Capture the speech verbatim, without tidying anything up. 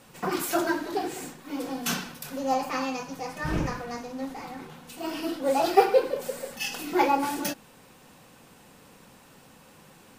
Hindi na sana natin sa aswang, tinapon natin doon sa ano. Gulay. Wala nang gulay.